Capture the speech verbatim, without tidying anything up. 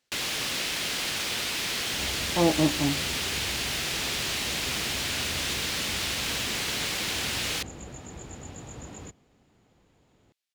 어어어.